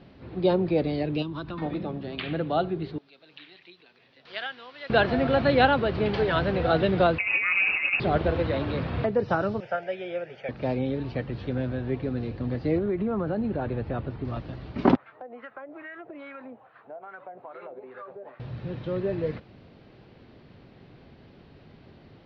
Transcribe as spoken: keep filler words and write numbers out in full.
Game कह रहे हैं यार, गेम खत्म होगी तो हम जाएंगे। मेरे बाल भी सूख गए, पहले गीजर ठीक लग रहे थे यार। नौ बजे घर से निकला था, ग्यारह बज गए, इनको यहाँ से निकालते निकालते स्टार्ट करके जाएंगे। इधर सारों को पसंद है ये वाली शर्ट कह रही है, ये वाली शर्ट अच्छी है। मैं वीडियो में देखता हूँ कैसे, वीडियो में मजा नहीं करा रही वैसे, आपस की बात है। नीचे पैंट भी ले लो फिर यही वाली, ना ना पैंट लग रही है।